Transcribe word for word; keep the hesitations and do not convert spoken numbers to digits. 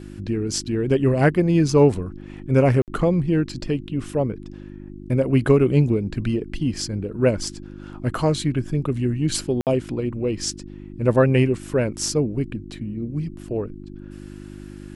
dearest dear, that your agony is over, and that I have come here to take you from it, and that we go to England to be at peace and at rest. I cause you to think of your useful life laid waste, and of our native France, so wicked to you. Weep for it.